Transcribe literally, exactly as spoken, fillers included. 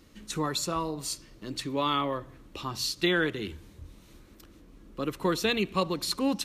to ourselves and to our posterity. But of course, any public school